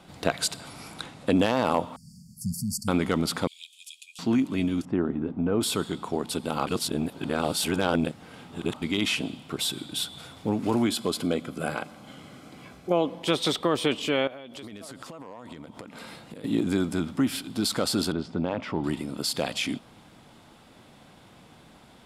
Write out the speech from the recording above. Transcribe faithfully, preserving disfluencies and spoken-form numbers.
text. And now, time the government's come up with a completely new theory that no circuit courts adopt in analysis or then litigation pursues. What, what are we supposed to make of that? Well, Justice Gorsuch, uh, just I mean, it's a clever argument, but the, the brief discusses it as the natural reading of the statute.